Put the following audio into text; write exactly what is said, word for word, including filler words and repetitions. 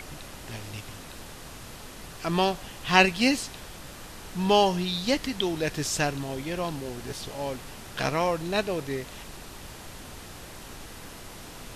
نبین. اما هرگز ماهیت دولت سرمایه را مورد سوال قرار نداده